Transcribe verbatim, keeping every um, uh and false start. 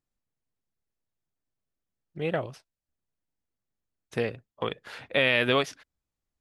Mira vos. Sí, obvio. Eh, The Voice.